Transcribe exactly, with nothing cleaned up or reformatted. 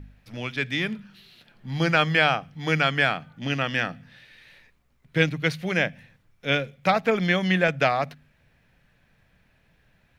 smulge din mâna mea, mâna mea, mâna mea. Pentru că spune, Tatăl meu mi le-a dat